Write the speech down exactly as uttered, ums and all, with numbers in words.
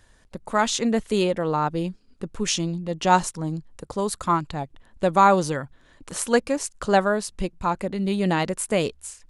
The crush in the theater lobby, the pushing, the jostling, the close contact, the rouser, the slickest, cleverest pickpocket in the United States.